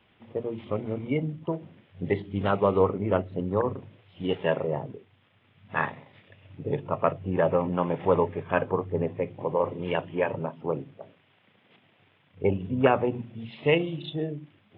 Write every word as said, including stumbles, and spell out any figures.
pero el soñoliento, destinado a dormir al señor, siete reales. Ah, de esta partida no me puedo quejar porque en efecto dormí a pierna suelta. El día veintiséis